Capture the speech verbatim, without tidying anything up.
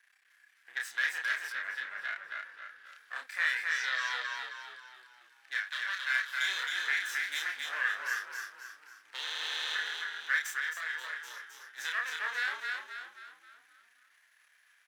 It's nice and nice. Okay, so yeah, healer breaks healing words. Breaks breaks by words. Is it on the program now?